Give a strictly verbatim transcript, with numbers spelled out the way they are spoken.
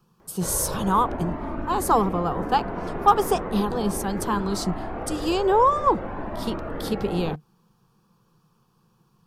to sun up, and let's all have a little think. What was the earliest suntan lotion? Do you know? Keep keep it here.